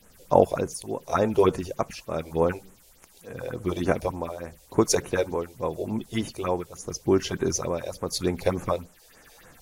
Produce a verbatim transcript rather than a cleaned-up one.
auch als so eindeutig abschreiben wollen, äh, würde ich einfach mal kurz erklären wollen, warum ich glaube, dass das Bullshit ist. Aber erstmal zu den Kämpfern.